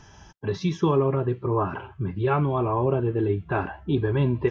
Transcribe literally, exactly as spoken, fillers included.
preciso a la hora de probar, mediano a la hora de deleitar y vehemente